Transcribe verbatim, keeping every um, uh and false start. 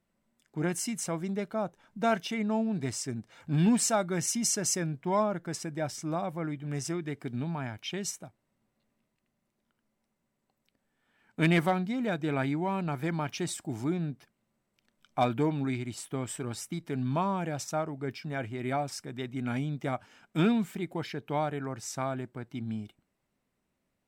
Curățiți, s-au vindecat, dar cei nou unde sunt? Nu s-a găsit să se întoarcă, să dea slavă lui Dumnezeu decât numai acesta? În Evanghelia de la Ioan avem acest cuvânt al Domnului Hristos rostit în marea sa rugăciune arhierească de dinaintea înfricoșătoarelor sale pătimiri.